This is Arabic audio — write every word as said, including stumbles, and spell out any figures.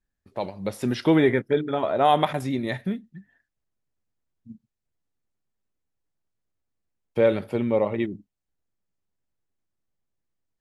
طبعا، بس مش كوميدي، كان فيلم نوع- نوعا ما حزين يعني. فعلا فيلم رهيب.